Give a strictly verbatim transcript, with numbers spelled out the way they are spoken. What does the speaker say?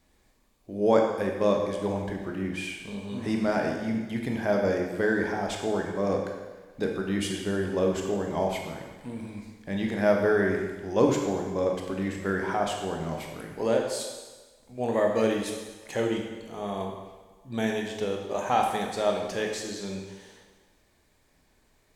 what a buck is going to produce. Mm-hmm. He might you, you can have a very high scoring buck that produces very low scoring offspring. Mm-hmm. And you can have very low scoring bucks produce very high scoring offspring. Well, that's one of our buddies, Cody, um, managed a, a high fence out in Texas, and